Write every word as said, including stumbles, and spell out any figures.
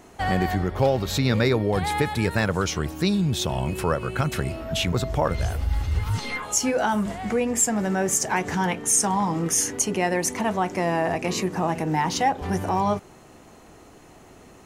And if you recall the C M A Awards fiftieth anniversary theme song, Forever Country, she was a part of that. To um, bring some of the most iconic songs together is kind of like a, I guess you would call it like a mashup with all of